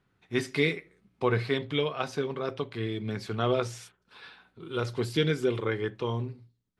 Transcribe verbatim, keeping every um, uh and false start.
Es que, por ejemplo, hace un rato que mencionabas las cuestiones del reggaetón.